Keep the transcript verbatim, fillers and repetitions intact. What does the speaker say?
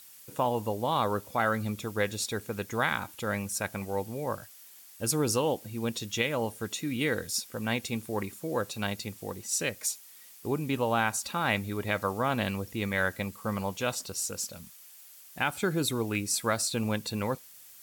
to follow the law requiring him to register for the draft during the Second World War. As a result, he went to jail for two years, from nineteen forty-four to nineteen forty-six. It wouldn't be the last time he would have a run-in with the American criminal justice system. After his release, Rustin went to North